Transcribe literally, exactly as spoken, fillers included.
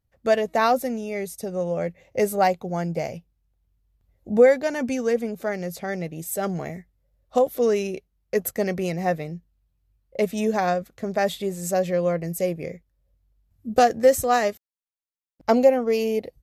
but a thousand years to the Lord is like one day. We're going to be living for an eternity somewhere. Hopefully, it's going to be in heaven, if you have confessed Jesus as your Lord and Savior. But this life, I'm going to read